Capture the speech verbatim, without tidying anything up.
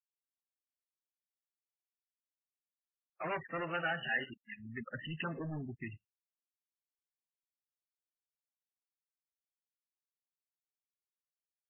اه افطار غدا عشاء عادي، يعني بيبقى في كام اوبن بوفيه.